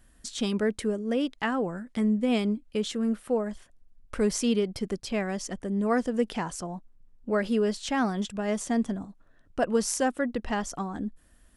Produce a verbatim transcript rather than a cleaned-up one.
chamber to a late hour, and then, issuing forth, proceeded to the terrace at the north of the castle, where he was challenged by a sentinel, but was suffered to pass on,